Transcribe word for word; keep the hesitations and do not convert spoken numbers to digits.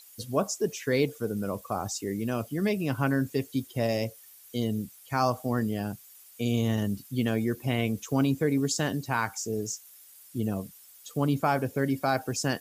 what's the trade for the middle class here? You know, if you're making one hundred fifty K in California and, you know, you're paying twenty, thirty percent in taxes, you know, twenty-five to thirty-five percent